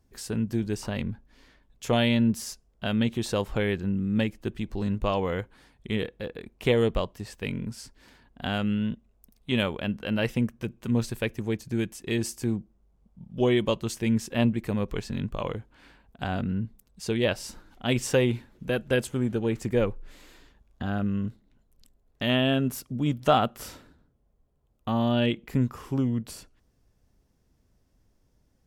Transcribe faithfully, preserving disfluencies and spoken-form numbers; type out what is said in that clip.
and do the same. Try and uh, make yourself heard and make the people in power uh, care about these things. Um, you know, and, and I think that the most effective way to do it is to worry about those things and become a person in power. Um, so yes, I say that that's really the way to go. Um, and with that, I conclude